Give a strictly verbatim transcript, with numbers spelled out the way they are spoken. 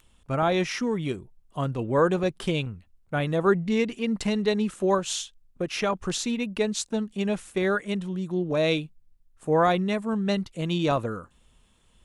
But I assure you, on the word of a king, I never did intend any force, but shall proceed against them in a fair and legal way, for I never meant any other.